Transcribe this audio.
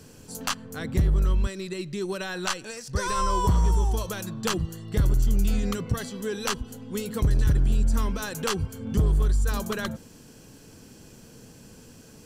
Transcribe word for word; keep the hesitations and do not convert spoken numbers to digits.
I gave them no money, they did what I like. Let's Break go. down the wall, give a fuck about the dough. Got what you need and the pressure real low. We ain't coming out if you ain't talking about dough. Do it for the South, but I